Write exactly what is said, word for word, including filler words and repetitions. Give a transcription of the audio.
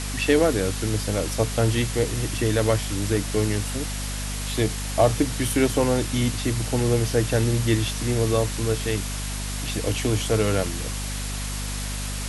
bir şey var ya, atıyorum mesela satrancı ilk şeyle başlıyorsun, zevkle oynuyorsun. İşte artık bir süre sonra iyi şey bu konuda mesela kendimi geliştireyim adı altında şey işte açılışlar öğrenme.